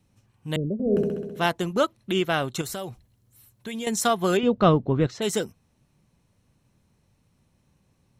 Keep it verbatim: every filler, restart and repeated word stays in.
nền nếp và từng bước đi vào chiều sâu. Tuy nhiên so với yêu cầu của việc xây dựng